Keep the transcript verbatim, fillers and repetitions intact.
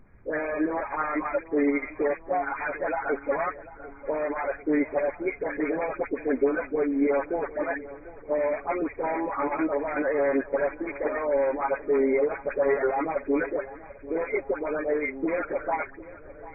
nooca maaragtay sheeka xarakada al-shabaab oo maaragtay saraakiisha ciidamada ka tirsan dowladda iyo kuwa kale oo amisom ama ha noqdaan saraakiil kale oo maaragtay la shaqeeya laamaha dowladda iyo inta badan ay dilalka qaar